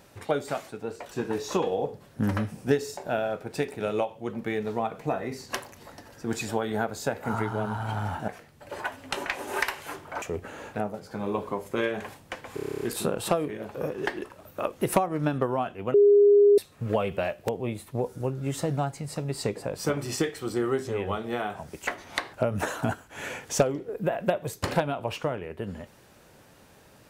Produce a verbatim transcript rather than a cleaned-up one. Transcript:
close up to the to the saw, mm-hmm. this uh, particular lock wouldn't be in the right place, so which is why you have a secondary ah. one. True. Now that's going to lock off there. So, so uh, if I remember rightly, when way back, what we what, what did you say? nineteen seventy-six. seventy-six was the original yeah. one, yeah. Um, so that that was came out of Australia, didn't it?